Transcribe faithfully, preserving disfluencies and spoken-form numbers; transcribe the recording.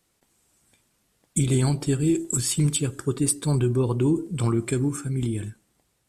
Il est enterré au cimetière protestant de Bordeaux dans le caveau familial.